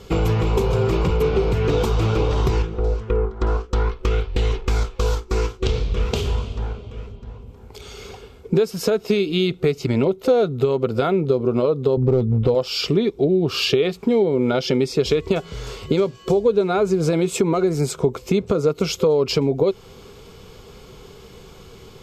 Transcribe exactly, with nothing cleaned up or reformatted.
deset sati i pet minuta, dobar dan, dobro, dobro došli u Šetnju. Naša emisija Šetnja ima pogodan naziv za emisiju magazinskog tipa, zato što o čemu god